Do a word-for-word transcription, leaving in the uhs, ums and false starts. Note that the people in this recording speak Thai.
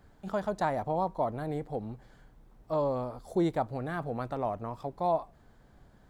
ไม่ค่อยเข้าใจอ่ะเพราะว่าก่อนหน้านี้ผมเอ่อคุยกับหัวหน้าผมมาตลอดเนาะเขาก็